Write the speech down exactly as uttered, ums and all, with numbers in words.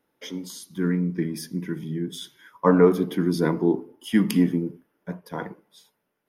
Questions during these interviews are noted to resemble cue-giving at times.